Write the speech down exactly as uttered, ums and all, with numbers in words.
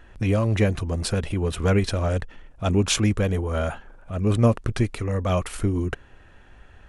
The young gentleman said he was very tired, and would sleep anywhere, and was not particular about food.